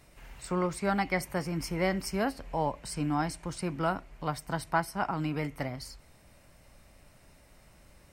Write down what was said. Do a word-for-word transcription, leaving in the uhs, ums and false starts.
Soluciona aquestes incidències o, si no és possible, les traspassa al nivell tres.